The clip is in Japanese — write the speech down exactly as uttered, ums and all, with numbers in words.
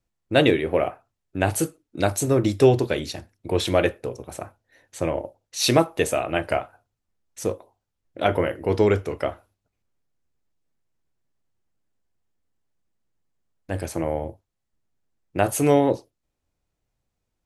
何よりほら、夏、夏の離島とかいいじゃん。五島列島とかさ。その、島ってさ、なんか、そう。あ、ごめん、五島列島か。なんかその、夏の